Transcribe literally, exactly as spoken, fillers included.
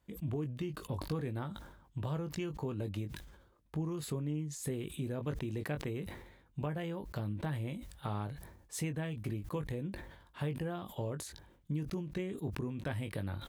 ᱵᱳᱭᱫᱤᱠ ᱚᱠᱛᱚ ᱨᱮᱱᱟᱜ ᱵᱷᱟᱨᱚᱛᱤᱭᱚ ᱠᱚ ᱞᱟᱹᱜᱤᱫ ᱯᱩᱨᱩᱥᱚᱱᱤ ᱥᱮ ᱤᱨᱟᱵᱚᱛᱤ ᱞᱮᱠᱟᱛᱮ ᱵᱟᱰᱟᱭᱚᱜ ᱠᱟᱱ ᱛᱟᱦᱮᱸ ᱟᱨ ᱥᱮᱫᱟᱭ ᱜᱨᱤᱠ ᱠᱚᱴᱷᱮᱱ ᱦᱟᱭᱰᱨᱟᱳᱴᱥ ᱧᱩᱛᱩᱢ ᱛᱮ ᱩᱯᱨᱩᱢ ᱛᱟᱦᱮᱸ ᱠᱟᱱᱟ ᱾